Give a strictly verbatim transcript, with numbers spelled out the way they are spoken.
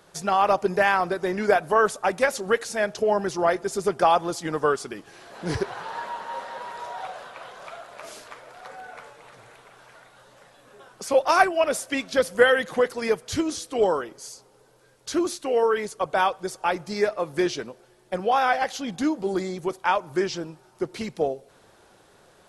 nod up and down that they knew that verse. I guess Rick Santorum is right. This is a godless university. So I want to speak just very quickly of two stories. Two stories about this idea of vision and why I actually do believe without vision, the people